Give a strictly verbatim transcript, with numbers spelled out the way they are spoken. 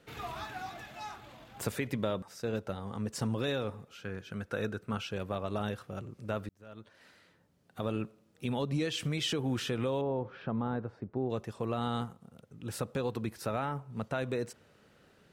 צפיתי בסרט המצמרר ש, שמתעד את מה שעבר עלייך ועל דוד ז"ל, אבל אם עוד יש מישהו שלא שמע את הסיפור, את יכולה לספר אותו בקצרה? מתי בעצם